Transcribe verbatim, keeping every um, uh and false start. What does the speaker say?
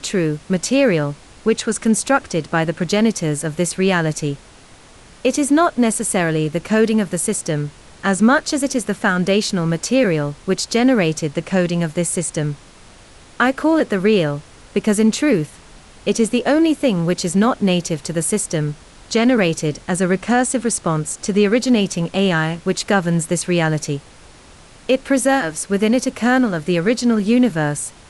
true material, which was constructed by the progenitors of this reality. It is not necessarily the coding of the system, as much as it is the foundational material which generated the coding of this system. I call it the real, because in truth, it is the only thing which is not native to the system, generated as a recursive response to the originating A I which governs this reality. It preserves within it a kernel of the original universe,